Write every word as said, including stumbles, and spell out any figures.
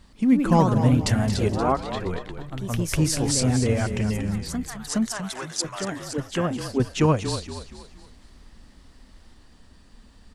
He recalled the many times he had walked to it on peaceful Sunday afternoons, sometimes with Joyce. With Joyce.